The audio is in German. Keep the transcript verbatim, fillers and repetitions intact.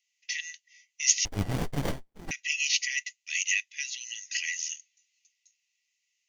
ist die Abhängigkeit beider Personenkreise.